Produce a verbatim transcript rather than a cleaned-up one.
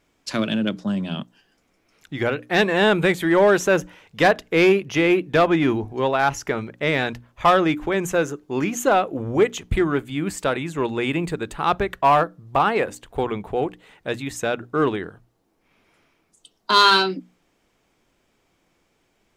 That's how it ended up playing out. You got it. N M, thanks for yours, says, get A J W. We'll ask him. And Harley Quinn says, Lisa, which peer review studies relating to the topic are biased, quote unquote, as you said earlier? Um,